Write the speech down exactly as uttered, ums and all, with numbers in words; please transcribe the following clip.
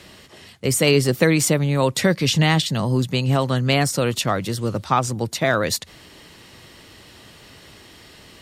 They say he's a thirty-seven-year-old Turkish national who's being held on manslaughter charges with a possible terrorist.